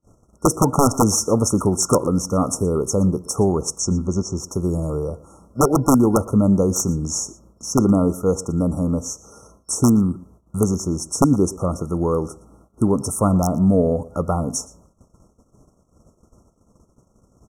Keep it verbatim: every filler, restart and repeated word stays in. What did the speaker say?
This podcast is obviously called Scotland Starts Here. It's aimed at tourists and visitors to the area. What would be your recommendations, Sheila Mary first and then Hamish, to visitors to this part of the world who want to find out more about